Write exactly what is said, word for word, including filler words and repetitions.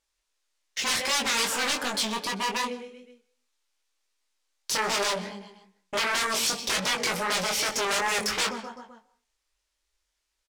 Je l'ai recueilli dans la forêt quand il était bébé. Timbaland, le magnifique cadeau que vous m'avez fait en ami à toi.